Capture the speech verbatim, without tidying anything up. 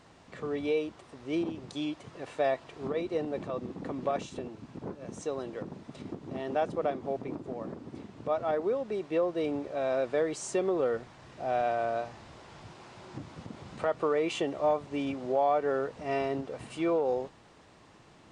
create the Geet effect right in the combustion uh, cylinder. And that's what I'm hoping for. But I will be building a very similar uh, preparation of the water and fuel